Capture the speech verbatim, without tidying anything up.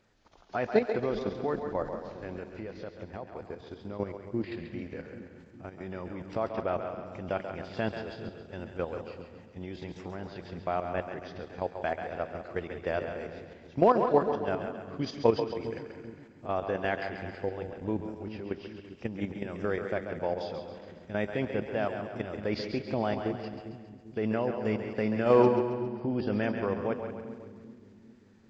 I think the most important part, and the P S F can help with this, is knowing who should be there. Uh, you know, we talked about conducting a census in, in a village and using forensics and biometrics to help back that up and creating a database. It's more important to know who's supposed to be there uh, than actually controlling the movement, which, which can be, you know, very effective also. And I think that, that you know, they speak the language. They know, they, they know who's a member of what